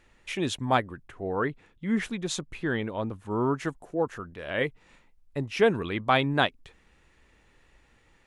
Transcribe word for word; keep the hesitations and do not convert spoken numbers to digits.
is migratory, usually disappearing on the verge of quarter day, and generally by night.